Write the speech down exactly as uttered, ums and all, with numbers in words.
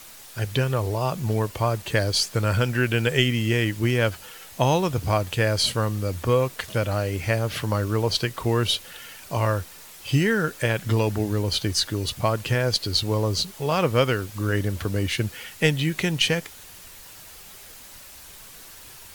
I've done a lot more podcasts than one hundred eighty-eight. We have all of the podcasts from the book that I have for my real estate course are here at Global Real Estate Schools Podcast, as well as a lot of other great information. And you can check